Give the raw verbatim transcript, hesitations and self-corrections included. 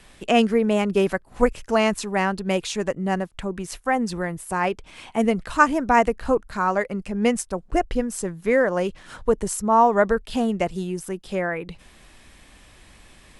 The angry man gave a quick glance around to make sure that none of Toby's friends were in sight, and then caught him by the coat collar and commenced to whip him severely with the small rubber cane that he usually carried.